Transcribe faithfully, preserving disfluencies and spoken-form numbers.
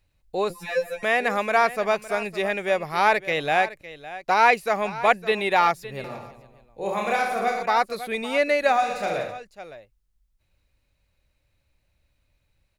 ओ salesman हमरा सभक संग जेहन व्यवहार कयलक ताहिसँ हम बड्ड निराश भेलहुँ। ओ हमरा सभक बात सुनिए नहि रहल छलय।